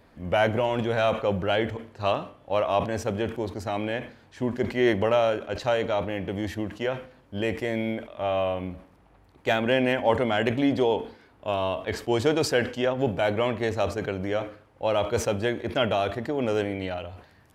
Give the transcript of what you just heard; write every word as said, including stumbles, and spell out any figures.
Background जो है आपका ब्राइट था और आपने सब्जेक्ट को उसके सामने शूट करके एक बड़ा अच्छा एक आपने इंटरव्यू शूट किया, लेकिन कैमरे ने ऑटोमेटिकली जो एक्सपोजर जो सेट किया वो बैकग्राउंड के हिसाब से कर दिया और आपका सब्जेक्ट इतना डार्क है कि वो नज़र ही नहीं आ रहा।